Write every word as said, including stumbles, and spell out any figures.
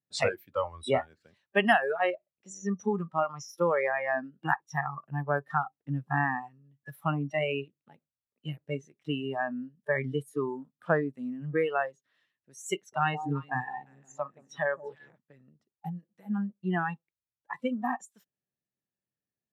say okay. if you don't want to say yeah. anything. But no, I because it's an important part of my story. I um blacked out and I woke up in a van the following day, like yeah, basically um very little clothing, and realised there were six guys in the van and something terrible happened. And then you know, I I think that's the